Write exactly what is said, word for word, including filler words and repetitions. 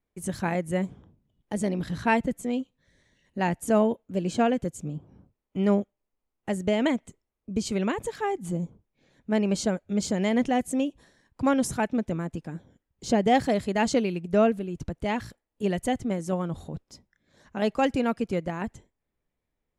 היא צריכה את זה. אז אני מכריחה את עצמי לעצור ולשאול את עצמי, נו, אז באמת, בשביל מה את צריכה את זה? ואני מש... משננת לעצמי כמו נוסחת מתמטיקה, שהדרך היחידה שלי לגדול ולהתפתח היא לצאת מאזור הנוחות. הרי כל תינוקת יודעת